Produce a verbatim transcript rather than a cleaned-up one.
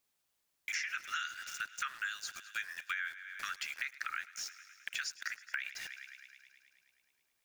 You should have learned that thumbnails with women wearing bulgy necklines are just clickbait.